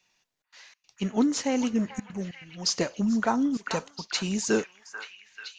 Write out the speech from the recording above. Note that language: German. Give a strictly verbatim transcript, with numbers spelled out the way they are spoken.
In unzähligen Übungen muss der Umgang mit der Prothese